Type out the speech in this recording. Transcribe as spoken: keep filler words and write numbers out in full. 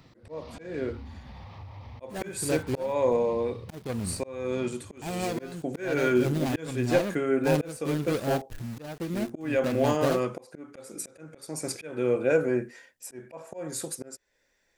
Bon, après, euh, après, je sais pas. euh, ça, je trouve, j'ai jamais trouvé. euh, je veux dire, je vais dire que l'inverse serait peut-être faux. Du coup, il y a moins, euh, parce que pers- certaines personnes s'inspirent de leurs rêves et c'est parfois une source d'inspiration.